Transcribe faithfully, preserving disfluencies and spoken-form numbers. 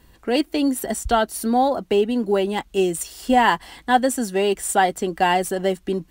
Great things start small. Baby Ngwenya is here. Now, this is very exciting, guys. They've been